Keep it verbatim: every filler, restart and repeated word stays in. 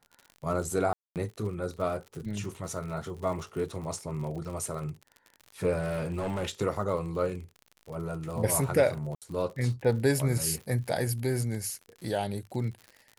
وانزلها على النت، والناس بقى ت- مم. تشوف مثلا، اشوف بقى مشكلتهم اصلا موجودة مثلا في ان هم يشتروا حاجة اونلاين، ولا اللي بس هو حاجة في انت المواصلات، انت ولا بيزنس، ايه. انت عايز بيزنس يعني يكون